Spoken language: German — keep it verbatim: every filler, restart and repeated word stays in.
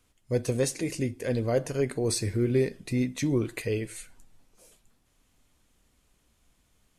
Weiter westlich liegt eine weitere große Höhle, die Jewel Cave.